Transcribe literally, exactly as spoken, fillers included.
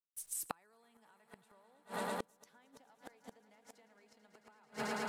spiraling out of control. It's time to upgrade to the next generation of the cloud.